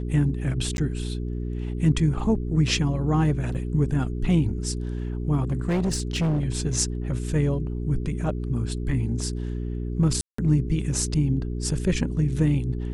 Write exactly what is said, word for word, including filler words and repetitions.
and abstruse, and to hope we shall arrive at it without pains, while the greatest geniuses have failed with the utmost pains, must certainly be esteemed sufficiently vain